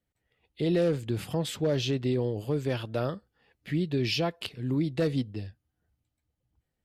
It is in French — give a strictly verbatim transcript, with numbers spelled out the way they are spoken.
Élève de François-Gédéon Reverdin puis de Jacques-Louis David.